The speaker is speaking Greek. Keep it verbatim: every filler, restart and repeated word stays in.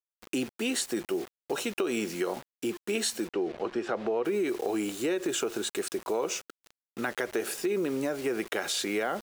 η πίστη του, όχι το ίδιο, η πίστη του ότι θα μπορεί ο ηγέτης ο θρησκευτικός να κατευθύνει μια διαδικασία